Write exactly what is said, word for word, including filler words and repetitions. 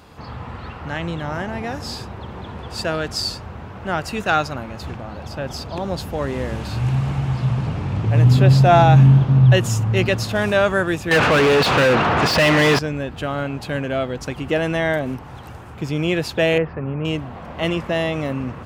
ninety-nine, I guess. So it's, no, two thousand, I guess we bought it. So it's almost four years. And it's just, uh, it's it gets turned over every three or four years for the same reason that John turned it over. It's like you get in there and, because you need a space and you need anything, and